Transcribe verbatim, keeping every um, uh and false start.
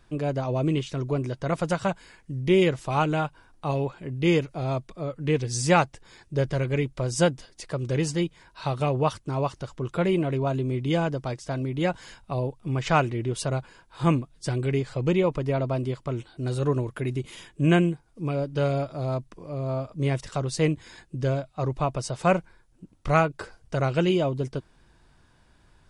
د عوامي نېشنل ګوند له طرفه څخه ډیر فعال او ډیر ډیر زیات د ترګری په ضد چې کوم دریځ دی هغه وخت نا وخت خپل کړي. نړیوال میډیا د پاکستان میډیا او مشال ریډیو سره هم ځانګړي خبري او په دې اړه باندې خپل نظرونه ورکړي دي. نن د میاں افتخار حسین د اروپا په سفر پراګ ترغلی او دلته